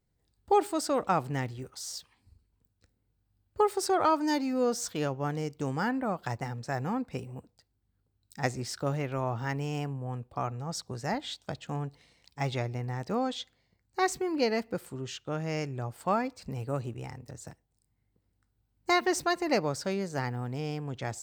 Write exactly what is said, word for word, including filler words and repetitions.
پروفسور آوناریوس. پروفسور آوناریوس خیابان دومن را قدم زنان پیمود. از ایستگاه راهن مونپارناس گذشت و چون عجله نداشت تصمیم گرفت به فروشگاه لافایت نگاهی بیاندازد. در قسمت لباس‌های زنانه